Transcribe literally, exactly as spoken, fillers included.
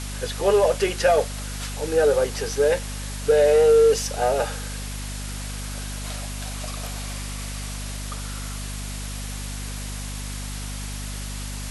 There's quite a lot of detail on the elevators there. There's uh,